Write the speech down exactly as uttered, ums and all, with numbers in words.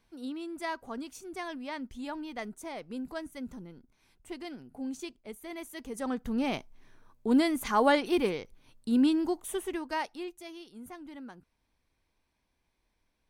이민자 권익 신장을 위한 비영리 단체 민권센터는 최근 공식 에스엔에스 계정을 통해 오는 사월 일일 이민국 수수료가 일제히 인상되는 만큼